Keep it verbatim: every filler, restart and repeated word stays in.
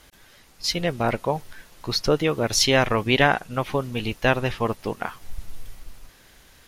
Sin embargo, Custodio García Rovira no fue un militar de fortuna.